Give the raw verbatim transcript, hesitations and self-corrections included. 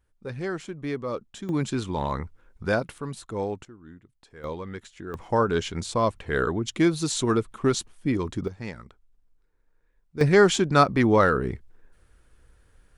The hair should be about two inches long, that from skull to root of tail a mixture of hardish and soft hair which gives a sort of crisp feel to the hand. The hair should not be wiry.